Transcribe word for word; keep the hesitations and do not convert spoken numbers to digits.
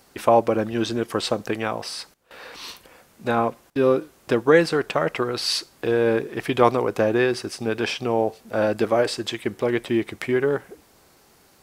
file, but I'm using it for something else. Now, the, the Razer Tartarus, uh, if you don't know what that is, it's an additional uh, device that you can plug into your computer.